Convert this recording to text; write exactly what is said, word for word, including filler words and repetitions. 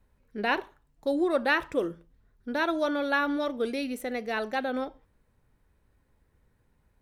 Ndar ko wuro dartol Ndar wono laamorgo leydi Sénégal gadano